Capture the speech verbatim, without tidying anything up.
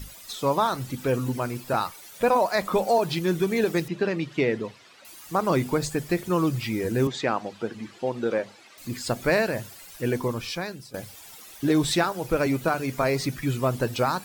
passo avanti per l'umanità. Però ecco, oggi nel duemilaventitré mi chiedo, ma noi queste tecnologie le usiamo per diffondere il sapere e le conoscenze? Le usiamo per aiutare i paesi più svantaggiati?